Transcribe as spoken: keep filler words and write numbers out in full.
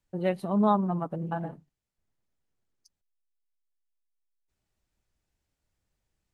Olacaksın, onu anlamadım ben.